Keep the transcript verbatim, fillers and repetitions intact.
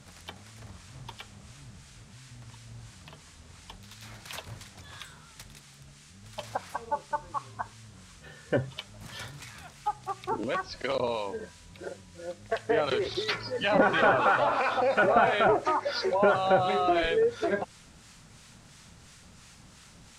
Let's go. Janusz, Janusz, slide, slide.